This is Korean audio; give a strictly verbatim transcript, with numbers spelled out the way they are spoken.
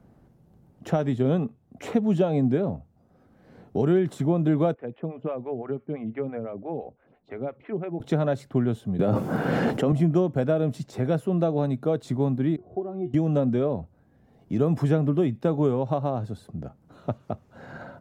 차디, 저는 최 부장인데요. 월요일 직원들과 대청소하고 월요병 이겨내라고 제가 피로회복제 하나씩 돌렸습니다. 점심도 배달음식 제가 쏜다고 하니까 직원들이 호랑이 기운난데요. 이런 부장들도 있다고요. 하하 하셨습니다.